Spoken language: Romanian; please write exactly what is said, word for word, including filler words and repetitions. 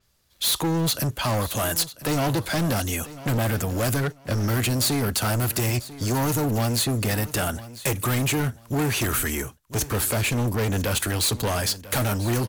Schools and power plants, they all depend on you. No matter the weather, emergency, or time of day, you're the ones who get it done. At Grainger, we're here for you with professional-grade industrial supplies. Count on real